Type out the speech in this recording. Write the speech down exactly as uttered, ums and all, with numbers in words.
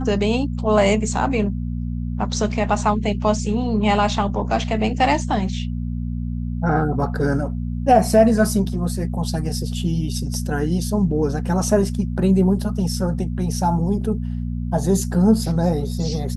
é bem leve, sabe? A pessoa que quer passar um tempo assim, relaxar um pouco, eu acho que é bem interessante. Ah, bacana. É, séries assim que você consegue assistir e se distrair são boas. Aquelas séries que prendem muito a atenção e tem que pensar muito, às vezes cansa, né? E você